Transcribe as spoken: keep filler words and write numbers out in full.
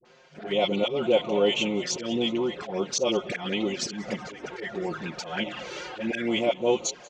We have another declaration we still need to record, Sutter County. We just didn't complete the paperwork in time. And then we have votes